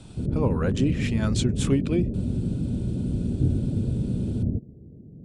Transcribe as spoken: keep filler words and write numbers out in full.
"Hello, Reggie," she answered sweetly.